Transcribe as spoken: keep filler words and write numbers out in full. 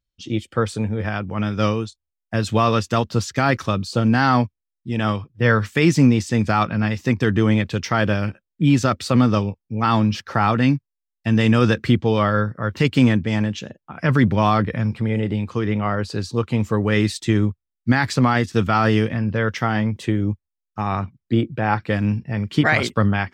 each person who had one of those, as well as Delta Sky Club. So now, you know, they're phasing these things out, and I think they're doing it to try to ease up some of the lounge crowding. And they know that people are are taking advantage. Every blog and community, including ours, is looking for ways to maximize the value, and they're trying to uh, beat back and and keep right. us from max